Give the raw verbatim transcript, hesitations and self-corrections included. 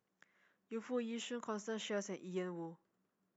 Yu Foo Yee Shoon Constance Sheares and Ian Woo